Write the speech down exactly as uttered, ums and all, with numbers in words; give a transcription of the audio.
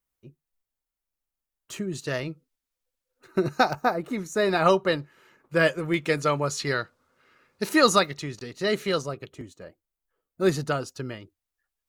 Tuesday. I keep saying that, hoping that the weekend's almost here. It feels like a Tuesday. Today feels like a Tuesday. At least it does to me.